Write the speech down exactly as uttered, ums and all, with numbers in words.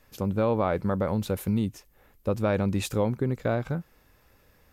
Als het wel waait, maar bij ons even niet, dat wij dan die stroom kunnen krijgen.